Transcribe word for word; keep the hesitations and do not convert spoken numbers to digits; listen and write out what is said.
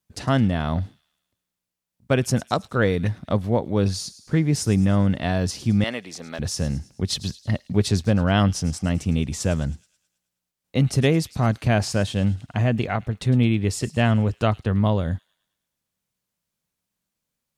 ton now, but it's an upgrade of what was previously known as humanities in medicine, which which has been around since nineteen eighty-seven. In today's podcast session, I had the opportunity to sit down with Doctor Muller.